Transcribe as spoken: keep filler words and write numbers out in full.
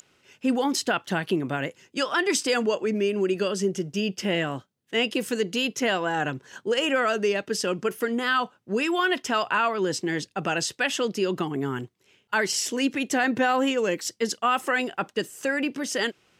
He won't stop talking about it. You'll understand what we mean when he goes into detail. Thank you for the detail, Adam. Later on the episode, but for now, we want to tell our listeners about a special deal going on. Our Sleepy Time Pal Helix is offering up to thirty percent